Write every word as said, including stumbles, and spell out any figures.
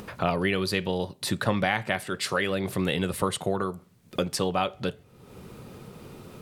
Uh, Reno was able to come back after trailing from the end of the first quarter until about the